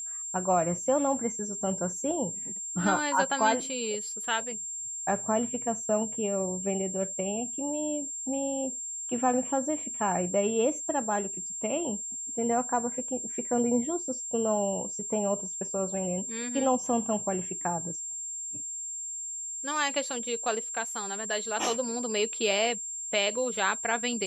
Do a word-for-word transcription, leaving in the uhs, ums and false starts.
Agora, se eu não preciso tanto assim, Não, é a, quali- exatamente isso, sabe? a qualificação que o vendedor tem é que me, me que vai me fazer ficar. E daí esse trabalho que tu tem, entendeu? Acaba fique- ficando injusto se tu não, se tem outras pessoas vendendo que Uhum. não são tão qualificadas. Não é questão de qualificação, na verdade, lá todo mundo meio que é pego já para vender.